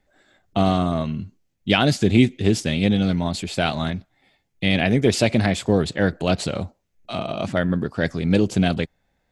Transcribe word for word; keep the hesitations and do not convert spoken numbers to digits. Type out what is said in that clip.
Um, Giannis did he, his thing. He had another monster stat line. And I think their second high scorer was Eric Bledsoe, uh, if I remember correctly. Middleton had like